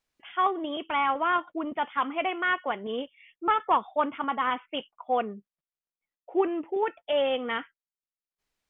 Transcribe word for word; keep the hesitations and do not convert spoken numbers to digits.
เท่านี้แปลว่าคุณจะทำให้ได้มากกว่านี้มากกว่าคนธรรมดาสิบคนคุณพูดเองนะ